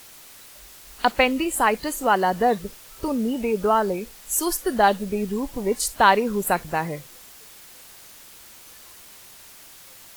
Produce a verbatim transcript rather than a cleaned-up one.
ਅਪੈਂਡੀਸਾਈਟਿਸ ਵਾਲਾ ਦਰਦ ਧੁੰਨੀ ਦੇ ਦੁਆਲੇ ਸੁਸਤ ਦਰਦ ਦੇ ਰੂਪ ਵਿੱਚ ਤਾਰੇ ਹੋ ਸਕਦਾ ਹੈ।